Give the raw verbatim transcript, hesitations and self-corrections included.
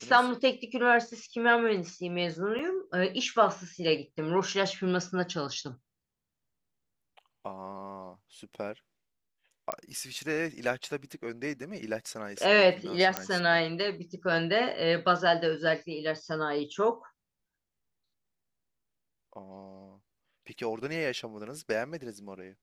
İstanbul Teknik Üniversitesi Kimya Mühendisliği mezunuyum. Ee, iş vasıtasıyla gittim. Roche İlaç firmasında çalıştım. Aa, süper. Aa, İsviçre evet, ilaçta bir tık öndeydi değil mi? İlaç sanayisinde, Evet, kimya ilaç sanayisinde. sanayinde bir tık önde. Ee, Bazel'de özellikle ilaç sanayi çok. Aa. Peki orada niye yaşamadınız? Beğenmediniz mi orayı?